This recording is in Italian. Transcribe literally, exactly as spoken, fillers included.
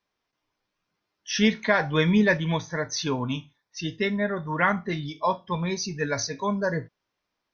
Circa duemila dimostrazioni si tennero durante gli otto mesi della Seconda Repubblica.